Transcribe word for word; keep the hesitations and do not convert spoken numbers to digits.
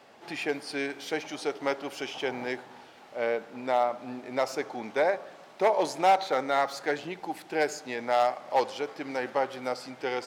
tysiąc sześćset metrów sześciennych na, na sekundę. To oznacza na wskaźniku w Trestnie, na Odrze, tym najbardziej nas interesuje,